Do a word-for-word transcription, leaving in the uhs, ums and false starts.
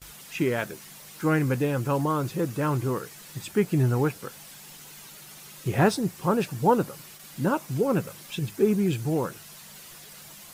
she added, drawing Madame Valmont's head down to her and speaking in a whisper. He hasn't punished one of them, not one of them, since baby was born.